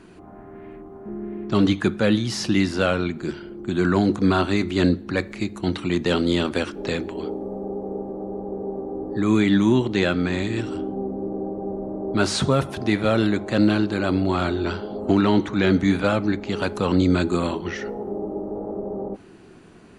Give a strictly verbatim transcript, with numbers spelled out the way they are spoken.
tandis que pâlissent les algues que de longues marées viennent plaquer contre les dernières vertèbres. L'eau est lourde et amère, ma soif dévale le canal de la moelle, roulant tout l'imbuvable qui racornit ma gorge.